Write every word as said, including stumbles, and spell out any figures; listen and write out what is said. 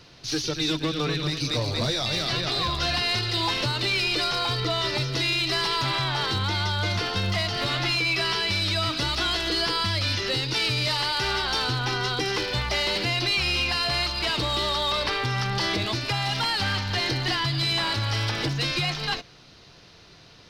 Ese sonido Cóndor en México. Vaya, vaya, vaya, vaya.